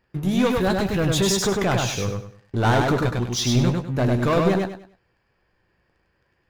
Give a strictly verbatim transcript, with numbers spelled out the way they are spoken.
Dio frate Francesco Cascio, laico cappuccino da Licovia.